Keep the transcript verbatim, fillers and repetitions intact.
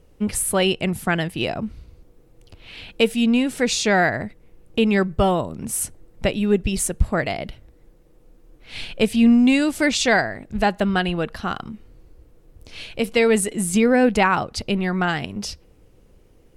slate in front of you, if you knew for sure in your bones that you would be supported, if you knew for sure that the money would come, if there was zero doubt in your mind